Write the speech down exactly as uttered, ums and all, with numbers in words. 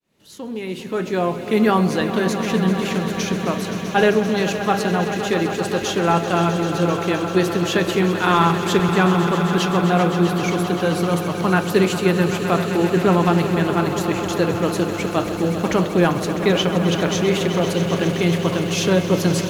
W sumie, jeśli chodzi o pieniądze, to jest o siedemdziesiąt trzy procent, ale również płace nauczycieli przez te trzy lata między rokiem dwudziestym trzecim a przewidzianą podwyżką na rok dwudziesty szósty to jest wzrost o ponad czterdzieści jeden w przypadku dyplomowanych i mianowanych, czterdzieści cztery procent w przypadku początkujących. Pierwsza podwyżka trzydzieści procent, potem pięć procent, potem trzy procent.